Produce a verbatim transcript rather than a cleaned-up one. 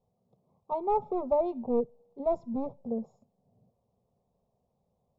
I now feel very good, less breathless.